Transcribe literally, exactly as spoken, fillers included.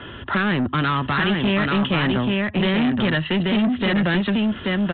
Prime on all body Prime care and candles. Then candles. Get a fifteen stem bunch of